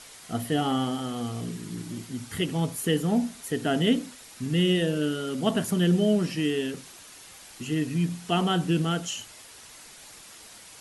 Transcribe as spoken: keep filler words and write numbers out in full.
a fait un- une très grande saison cette année. Mais euh, moi, personnellement, j'ai, j'ai vu pas mal de matchs